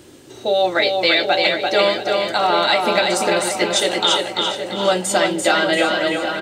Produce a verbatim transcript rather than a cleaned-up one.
hole right hole there, right but there, I don't, don't uh, I think I'm just going to stitch it up once I'm done. I don't know.